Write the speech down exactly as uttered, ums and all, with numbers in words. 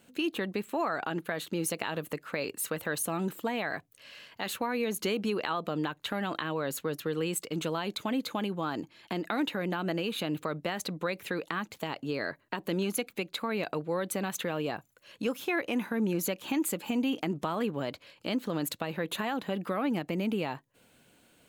featured before on Fresh Music Out of the Crates with her song Flare. Aishwarya's debut album Nocturnal Hours was released in July twenty twenty-one and earned her a nomination for Best Breakthrough Act that year at the Music Victoria Awards in Australia. You'll hear in her music hints of Hindi and Bollywood, influenced by her childhood growing up in India.